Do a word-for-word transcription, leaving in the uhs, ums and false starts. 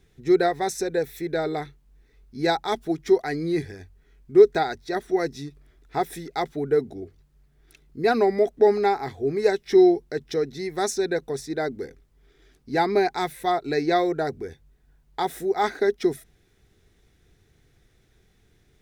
dzo ɖa va se ɖe fi ɖa la, ya aƒo tso anyiehe ɖo ta atsiaƒua dzi hafi aƒo ɖe go. Míanɔ mɔ kpɔm na ahom ya tso etsɔ dzi va se ɖe kɔsiɖagbe. Yame afa le yawo ɖagbe, afu axe tso